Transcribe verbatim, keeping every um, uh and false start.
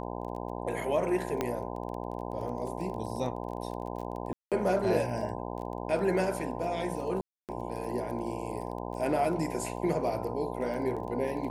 الحوار رخم يعني، فاهم قصدي؟ بالظبط. المهم قبل آه. قبل ما اقفل بقى عايز اقول يعني انا عندي تسليمه بعد بكره، يعني ربنا يعيني